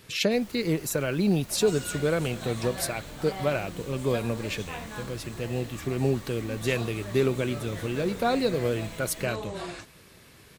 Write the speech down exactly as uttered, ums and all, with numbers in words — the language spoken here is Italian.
Scenti e sarà l'inizio del superamento del Jobs Act varato dal governo precedente. Poi si è intervenuti sulle multe per le aziende che delocalizzano fuori dall'Italia dopo aver intascato